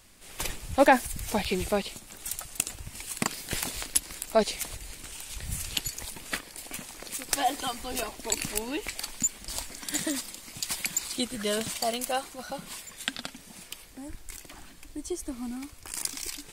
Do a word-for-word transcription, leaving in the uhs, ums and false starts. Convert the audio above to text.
Oka, chodź, Emi, chodź. Chodź. Tam to jak popój. Schiet de herinka, wacht. Dat is toch gewoon.